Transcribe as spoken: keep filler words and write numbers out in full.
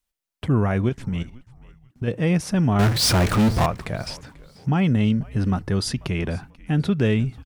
to Ride With Me, the A S M R Cycling Podcast. My name is Matheus Siqueira, and today